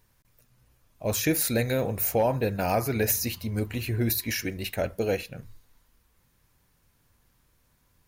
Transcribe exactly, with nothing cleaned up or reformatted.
Aus Schiffslänge und Form der Nase lässt sich die mögliche Höchstgeschwindigkeit berechnen.